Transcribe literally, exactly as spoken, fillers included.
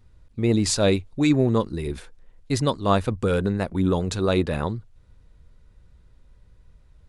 Merely say, "We will not live." Is not life a burden that we long to lay down?